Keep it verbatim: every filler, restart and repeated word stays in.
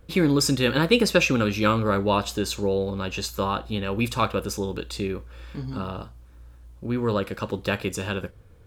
hear and listen to him, and I think especially when I was younger, I watched this role and I just thought, you know, we've talked about this a little bit too. Mm-hmm. Uh, we were like a couple decades ahead of the